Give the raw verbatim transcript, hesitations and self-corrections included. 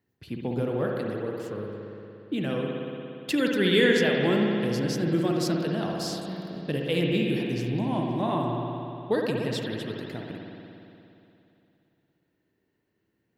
people go to work and they work for, you know, two or three years at one business and then move on to something else. But at A and B, you have these long, long working histories with the company.